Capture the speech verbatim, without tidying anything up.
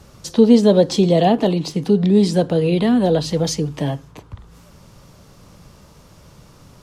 Estudis de batxillerat a l'Institut Lluís de Peguera de la seva ciutat.